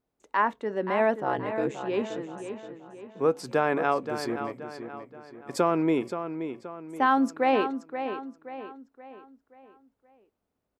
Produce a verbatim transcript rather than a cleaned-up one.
After the marathon negotiations. Let's dine out this evening. It's on me. Sounds great. Sounds great.